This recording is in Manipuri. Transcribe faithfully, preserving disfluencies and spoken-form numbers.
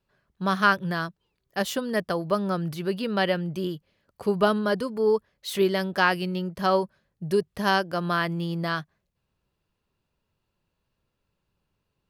ꯃꯍꯥꯛꯅ ꯑꯁꯨꯝꯅ ꯇꯧꯕ ꯉꯝꯗ꯭ꯔꯤꯕꯒꯤ ꯃꯔꯝꯗꯤ ꯈꯨꯚꯝ ꯑꯗꯨꯕꯨ ꯁ꯭ꯔꯤꯂꯪꯀꯥꯒꯤ ꯅꯤꯡꯊꯧ ꯗꯨꯠꯇ ꯒꯃꯅꯤꯅ